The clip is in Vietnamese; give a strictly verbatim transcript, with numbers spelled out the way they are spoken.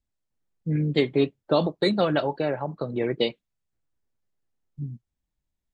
Ừ, thì, thì cỡ một tiếng thôi là ok rồi, không cần nhiều đâu chị. Ừ.